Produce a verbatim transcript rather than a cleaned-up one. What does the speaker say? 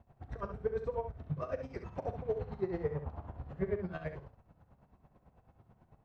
Sampai besok, bye. Oh yeah, good night.